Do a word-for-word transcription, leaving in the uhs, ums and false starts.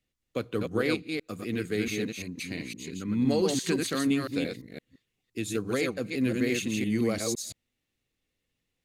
but the rate of innovation and change. And the most concerning thing is the rate of innovation in the U S